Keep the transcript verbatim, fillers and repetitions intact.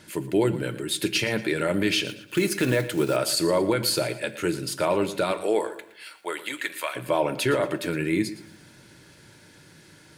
for board members to champion our mission. Please connect with us through our website at prison scholars dot org, where you can find volunteer opportunities